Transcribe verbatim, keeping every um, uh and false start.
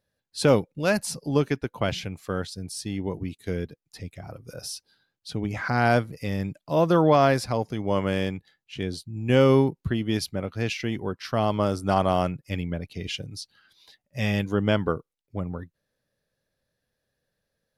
So let's look at the question first and see what we could take out of this. So we have an otherwise healthy woman. She has no previous medical history or trauma, is not on any medications. And remember, when we're